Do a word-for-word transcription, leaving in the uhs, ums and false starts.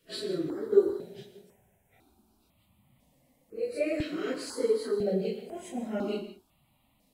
हाथ से संबंधित कुछ